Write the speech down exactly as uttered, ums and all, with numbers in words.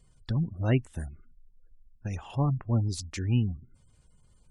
Don't like them. They haunt one's dreams.